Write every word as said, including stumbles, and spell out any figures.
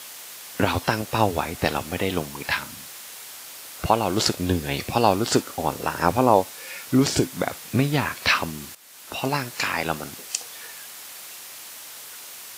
เราตั้งเป้าไว้แต่เราไม่ได้ลงมือทำเพราะเรารู้สึกเหนื่อยเพราะเรารู้สึกอ่อนล้าเพราะเรารู้สึกแบบไม่อยากทำเพราะร่างกายเรามัน